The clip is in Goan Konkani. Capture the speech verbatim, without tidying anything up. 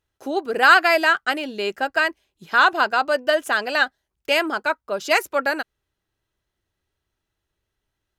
खूब राग आयला आनी लेखकान ह्या भागाबद्दल सांगलां तें म्हाका कशेंच पटना.